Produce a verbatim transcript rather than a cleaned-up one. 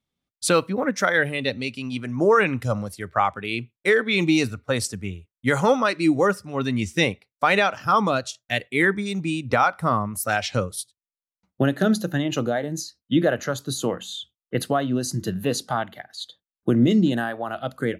So if you want to try your hand at making even more income with your property, Airbnb is the place to be. Your home might be worth more than you think. Find out how much at airbnb.com slash host. When it comes to financial guidance, you got to trust the source. It's why you listen to this podcast. When Mindy and I want to upgrade